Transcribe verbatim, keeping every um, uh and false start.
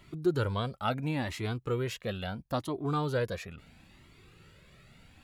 बौध्द धर्मान आग्नेय आशियांत प्रवेश केल्ल्यान ताचो उणाव जायत आशिल्लो.